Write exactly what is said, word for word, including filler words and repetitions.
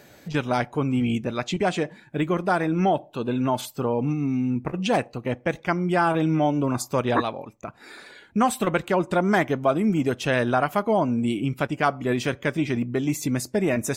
e condividerla. Ci piace ricordare il motto del nostro mm, progetto, che è per cambiare il mondo una storia alla volta. Nostro perché oltre a me che vado in video c'è Lara Facondi, infaticabile ricercatrice di bellissime esperienze,